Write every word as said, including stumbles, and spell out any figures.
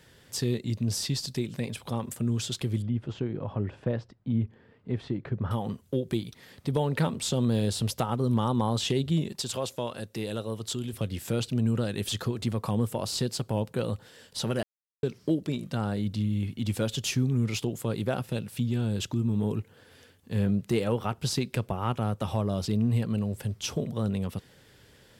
til i den sidste del af dagens program, for nu så skal vi lige forsøge at holde fast i F C København O B. Det var en kamp, som, øh, som startede meget, meget shaky, til trods for, at det allerede var tydeligt fra de første minutter, at F C K de var kommet for at sætte sig på opgøret. Så var det O B, der i de, i de første tyve minutter stod for i hvert fald fire skud mod mål. Øhm, det er jo ret beset Grabara, der, der holder os inde her med nogle fantomredninger.